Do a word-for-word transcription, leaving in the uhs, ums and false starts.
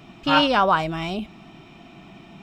พี่อย่าไหวไหม